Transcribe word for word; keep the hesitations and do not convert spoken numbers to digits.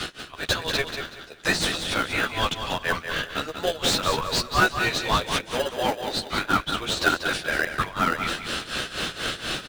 I told him that this was very hard upon him, and the more so as neither his life nor morals perhaps would stand a fair inquiry.